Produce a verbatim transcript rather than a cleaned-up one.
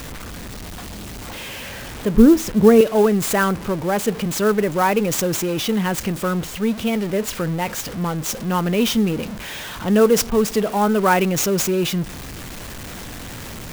The Bruce Gray Owen Sound Progressive Conservative Riding Association has confirmed three candidates for next month's nomination meeting. A notice posted on the Riding Association